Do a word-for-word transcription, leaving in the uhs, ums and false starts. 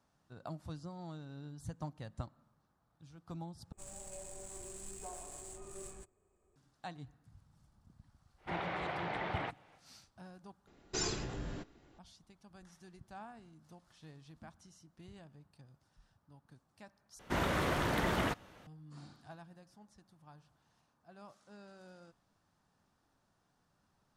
euh, en faisant euh, cette enquête. Je commence par... Allez. Euh, donc, architecte urbaniste de l'État, et donc j'ai, j'ai participé avec euh, donc quatre euh, à la rédaction de cet ouvrage. Alors, euh,